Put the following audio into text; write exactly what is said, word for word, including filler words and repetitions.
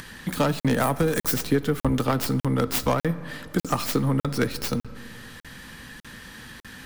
Königreich Neapel existierte von dreizehnhundertzwei bis achtzehnhundertsechzehn.